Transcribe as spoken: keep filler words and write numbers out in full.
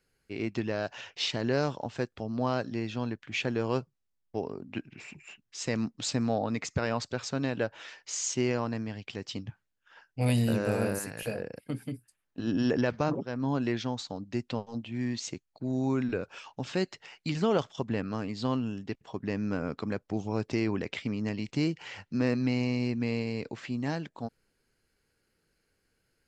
et de la chaleur. En fait, pour moi, les gens les plus chaleureux, pour- de- c'est, c'est mon expérience personnelle, c'est en Amérique latine. Oui, bah ouais, c'est Euh, clair. L- Là-bas, vraiment, les gens sont détendus, c'est cool. En fait, ils ont leurs problèmes, hein. Ils ont des problèmes euh, comme la pauvreté ou la criminalité, mais, mais, mais au final, quand